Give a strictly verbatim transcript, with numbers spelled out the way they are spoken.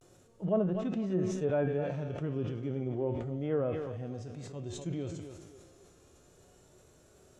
One of the two pieces that I've had the privilege of giving the world premiere of for him is a piece called The Studios de